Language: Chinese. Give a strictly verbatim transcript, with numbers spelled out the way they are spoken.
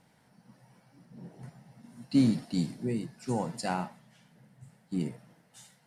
弟弟为作家也。